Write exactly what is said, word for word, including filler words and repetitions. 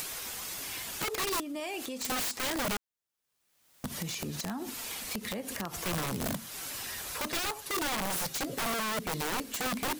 Bugün yine geçmişten taşıyacağım. Fikret Kaftanoğlu. Fotoğraf durmamız için önemli biri, çünkü